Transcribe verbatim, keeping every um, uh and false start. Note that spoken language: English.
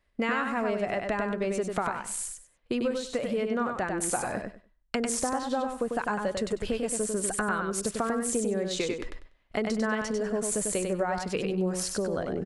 Now, however, at Bounderby's advice, he wished that he had not done so, and started off with the other to the Pegasus's Arms to find Seigneur Jupe, and deny to little Sissy the right of any more schooling.